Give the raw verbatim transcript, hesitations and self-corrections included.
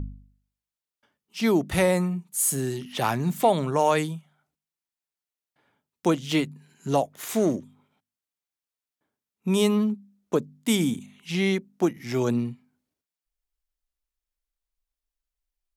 照片自然放內，不亦樂乎。因不知而不愠。